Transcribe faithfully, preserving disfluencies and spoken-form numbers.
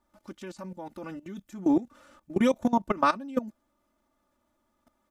구칠삼공 또는 유튜브 무료 콩 어플 많은 이용